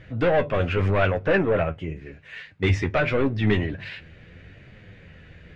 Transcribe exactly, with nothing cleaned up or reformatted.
d'Europe un que je vois à l'antenne, voilà, qui est... mais c'est pas Jean-Luc Duménil.